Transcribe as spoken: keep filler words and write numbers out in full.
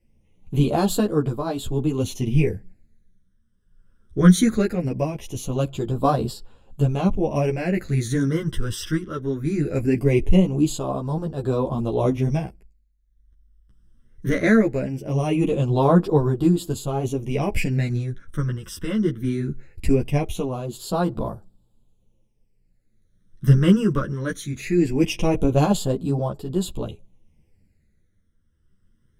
The asset or device will be listed here. Once you click on the box to select your device, the map will automatically zoom in to a street-level view of the gray pin we saw a moment ago on the larger map. The arrow buttons allow you to enlarge or reduce the size of the option menu from an expanded view to a capsulized sidebar. The menu button lets you choose which type of asset you want to display.